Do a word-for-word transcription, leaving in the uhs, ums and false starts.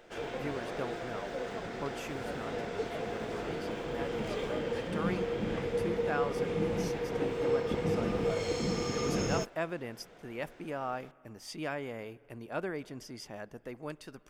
viewers don't know or choose not to know for whatever reason. That is that during the two thousand sixteen election cycle, there was enough evidence that the F B I and the C I A and the other agencies had that they went to the